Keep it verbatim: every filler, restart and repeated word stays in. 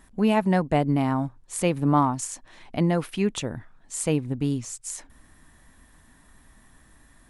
We have no bed now, save the moss, and no future, save the beasts.